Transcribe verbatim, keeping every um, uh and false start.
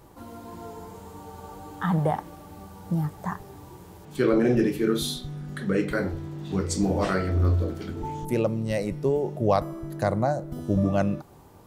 ada, nyata. Film ini menjadi virus kebaikan buat semua orang yang menonton film ini. Filmnya itu kuat karena hubungan